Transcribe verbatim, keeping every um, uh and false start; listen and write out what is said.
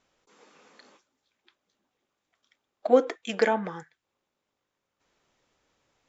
кот игроман